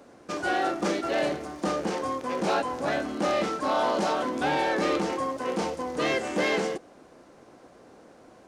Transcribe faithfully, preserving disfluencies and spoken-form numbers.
Every day, but when they called on Mary,